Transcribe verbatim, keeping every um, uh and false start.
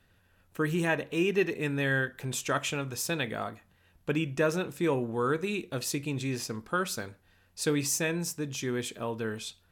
For he had aided in their construction of the synagogue, but he doesn't feel worthy of seeking Jesus in person, so he sends the Jewish elders